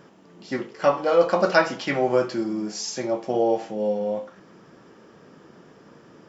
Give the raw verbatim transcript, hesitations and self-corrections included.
he would come there were a couple times he came over to Singapore for